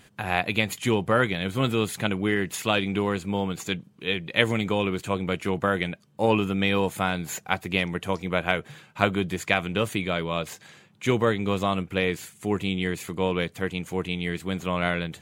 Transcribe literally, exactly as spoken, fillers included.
uh, against Joe Bergen. It was one of those kind of weird sliding doors moments that uh, everyone in Galway was talking about Joe Bergen. All of the Mayo fans at the game were talking about how, how good this Gavin Duffy guy was. Joe Bergen goes on and plays fourteen years for Galway, thirteen, fourteen years, wins an All-Ireland,